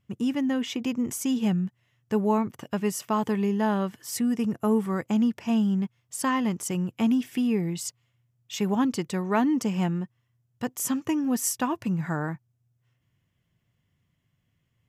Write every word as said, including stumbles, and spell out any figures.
even though she didn't see him, the warmth of his fatherly love soothing over any pain, silencing any fears. She wanted to run to him, but something was stopping her.